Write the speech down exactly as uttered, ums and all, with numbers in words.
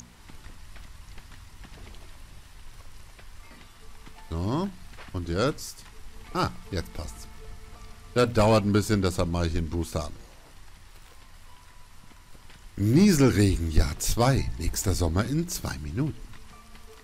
So. Und jetzt? Ah, jetzt passt's. Das dauert ein bisschen, deshalb mache ich den Booster an. Nieselregen, Jahr zwei. Nächster Sommer in zwei Minuten.